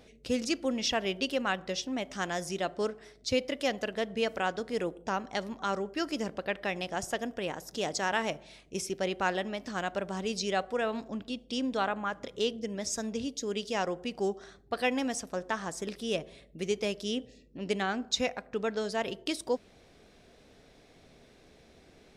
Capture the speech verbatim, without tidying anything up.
खिलजी पूर्णिशा रेड्डी के मार्गदर्शन में थाना जीरापुर क्षेत्र के अंतर्गत भी अपराधों की रोकथाम एवं आरोपियों की धरपकड़ करने का सघन प्रयास किया जा रहा है। इसी परिपालन में थाना प्रभारी जीरापुर एवं उनकी टीम द्वारा मात्र एक दिन में संदेही चोरी के आरोपी को पकड़ने में सफलता हासिल की है। विदित है कि दिनांक छह अक्टूबर दो हजार इक्कीस को